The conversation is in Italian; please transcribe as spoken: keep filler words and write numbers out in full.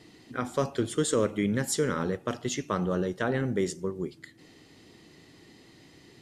Ha fatto il suo esordio in Nazionale partecipando alla Italian Baseball Week.